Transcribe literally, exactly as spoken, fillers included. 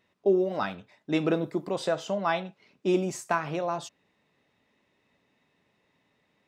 ou online. Lembrando que o processo online ele está relacionado